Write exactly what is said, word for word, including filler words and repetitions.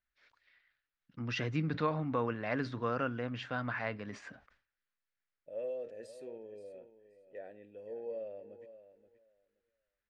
المشاهدين بتوعهم بقوا العيال الصغيرة اللي هي مش فاهمة حاجة لسه. اه تحسه يعني اللي هو